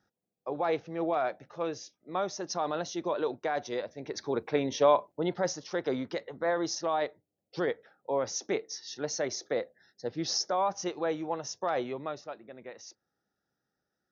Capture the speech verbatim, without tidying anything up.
away from your work, because most of the time, unless you've got a little gadget, I think it's called a clean shot, when you press the trigger, you get a very slight drip or a spit. So let's say spit. So if you start it where you want to spray, you're most likely going to get a spit.